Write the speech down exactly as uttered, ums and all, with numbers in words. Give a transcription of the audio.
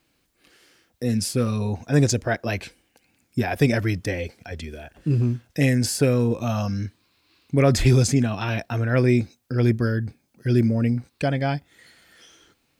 And so I think it's a pra- like, yeah, I think every day I do that. Mm-hmm. And so um, what I'll do is, you know, I, I'm an early, early bird, early morning kind of guy.